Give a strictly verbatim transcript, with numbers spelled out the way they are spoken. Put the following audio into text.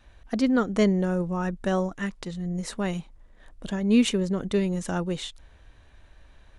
I did not then know why Belle acted in this way, but I knew she was not doing as I wished.